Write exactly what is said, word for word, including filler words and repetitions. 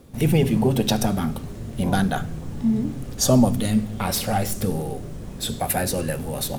Even if you go to Chatterbank in Banda, mm-hmm. some of them has rise to supervisor level or so.